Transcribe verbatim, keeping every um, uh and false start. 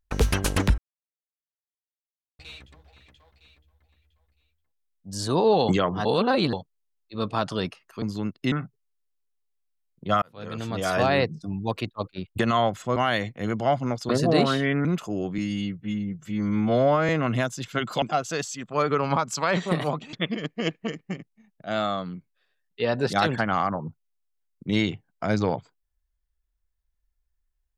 So, Ja, hallo, lieber Patrick. Grüß so 'n In ja, Folge äh, Nummer ja, zwei also zum Walkie-Talkie. genau, Folge zwei. Ey, wir brauchen noch so Grüße dich. ein Intro wie wie wie „Moin und herzlich willkommen. Das ist die Folge Nummer zwei von Walkie“ Ähm, Ja, das ja, stimmt. keine Ahnung. Ne, also